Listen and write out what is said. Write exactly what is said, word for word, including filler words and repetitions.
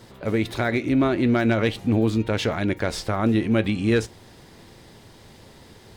Aber ich trage immer in meiner rechten Hosentasche eine Kastanie, immer die erste.